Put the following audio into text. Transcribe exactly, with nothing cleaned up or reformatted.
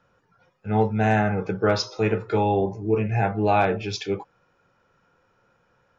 An old man with a breastplate of gold wouldn't have lied just to acquire